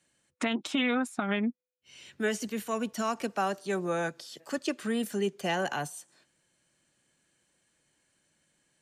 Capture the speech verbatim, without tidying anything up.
Thank you, Sorin. Mercy, before we talk about your work, could you briefly tell us